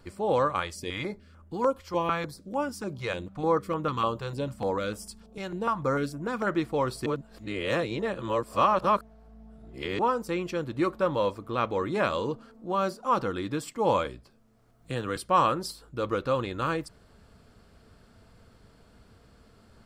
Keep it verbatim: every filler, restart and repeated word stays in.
Before, I say, orc tribes once again poured from the mountains and forests in numbers never before seen the once ancient dukedom of Glaboriel was utterly destroyed. In response, the Bretonnian knights